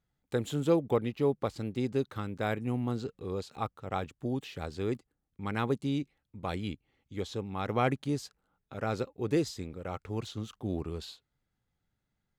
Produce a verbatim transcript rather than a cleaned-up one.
تٔمۍ سٕنٛزو گۄڈٕنچو پسندیدٕ خانٛدارِنیٚو منٛزٕ ٲس اکھ راجپوٗت شَہزٲدۍ، مناوتی بایی، یۄسہٕ مارواڑ کِس رازٕ اُدے سِنگھ راٹھور سٕنٛز کوٗر ٲس۔